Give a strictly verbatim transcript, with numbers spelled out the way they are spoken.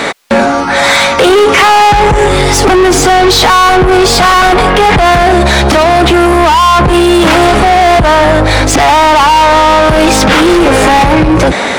Because when the sun shines, we shine together. Told you I'll be here forever. Said I'll always be your friend.